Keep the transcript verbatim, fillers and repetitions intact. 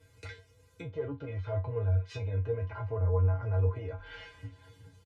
Y quiero utilizar como la siguiente metáfora o analogía.